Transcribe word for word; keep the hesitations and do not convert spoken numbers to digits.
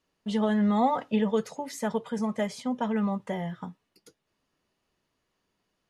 Environnement, il retrouve sa représentation parlementaire.